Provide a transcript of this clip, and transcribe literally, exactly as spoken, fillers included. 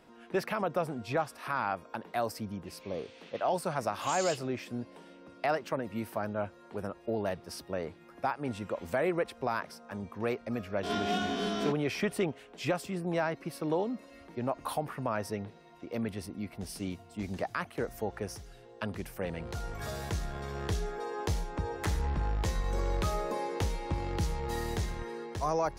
This camera doesn't just have an L C D display. It also has a high-resolution electronic viewfinder with an OLED display. That means you've got very rich blacks and great image resolution. So when you're shooting just using the eyepiece alone, you're not compromising the images that you can see, so you can get accurate focus and good framing. I like